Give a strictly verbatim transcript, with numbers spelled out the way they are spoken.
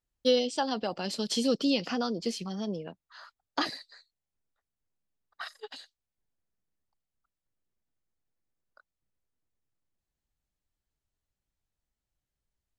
直接向他表白说，其实我第一眼看到你就喜欢上你了。